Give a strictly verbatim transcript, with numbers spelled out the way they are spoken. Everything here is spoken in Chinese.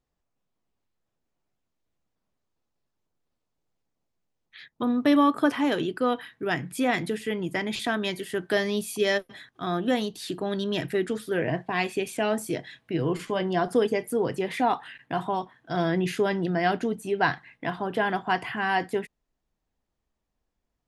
嗯，背包客它有一个软件，就是你在那上面就是跟一些嗯、呃愿意提供你免费住宿的人发一些消息，比如说你要做一些自我介绍，然后嗯、呃你说你们要住几晚，然后这样的话他就是。